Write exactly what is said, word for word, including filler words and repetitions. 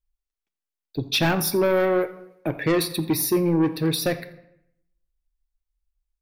The Chancellor appears to be singing with her second.